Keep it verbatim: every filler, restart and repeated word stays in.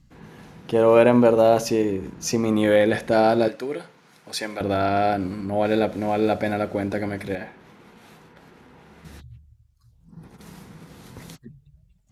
Quiero ver en verdad si, si mi nivel está a la altura o si en verdad no vale la, no vale la pena la cuenta que me creé.